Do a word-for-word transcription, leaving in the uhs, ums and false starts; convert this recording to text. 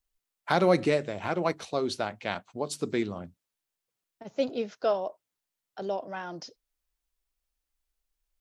How do I get there? How do I close that gap? What's the beeline? I think you've got a lot around